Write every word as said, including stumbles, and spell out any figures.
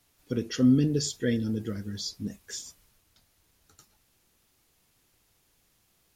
put a tremendous strain on the drivers' necks.